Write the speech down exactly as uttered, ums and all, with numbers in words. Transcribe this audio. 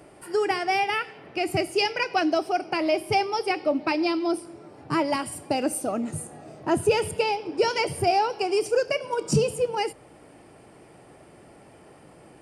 duradera que se siembra cuando fortalecemos y acompañamos a las personas. Así es que yo deseo que disfruten muchísimo este